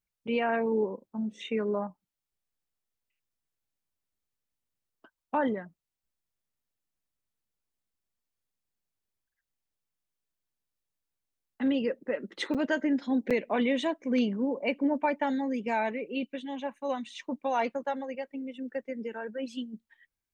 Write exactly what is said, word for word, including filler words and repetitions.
Criar o- a mochila. Olha, amiga, pe- desculpa estar-te a interromper. Olha, eu já te ligo. É que o meu pai está-me a ligar e depois nós já falamos. Desculpa lá, é que ele está-me a ligar, tenho mesmo que atender. Olha, beijinho.